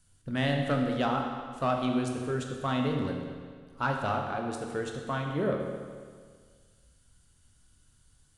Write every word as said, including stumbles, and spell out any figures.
The man from the yacht thought he was the first to find England. I thought I was the first to find Europe.